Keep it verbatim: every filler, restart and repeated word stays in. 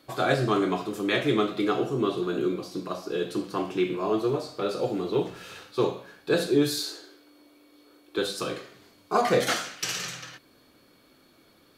auf der Eisenbahn gemacht und von Märklin waren die Dinger auch immer so, wenn irgendwas zum, Bas äh, zum Zusammenkleben war und sowas, war das auch immer so. So, das ist das Zeug. Okay.